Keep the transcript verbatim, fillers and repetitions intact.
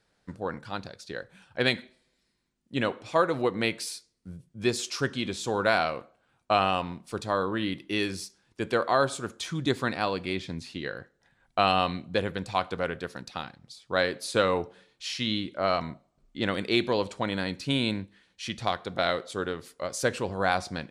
important context here. I think, you know, part of what makes this tricky to sort out um, for Tara Reade is that there are sort of two different allegations here um, that have been talked about at different times, right? So she, um, you know, in April of twenty nineteen, she talked about sort of uh, sexual harassment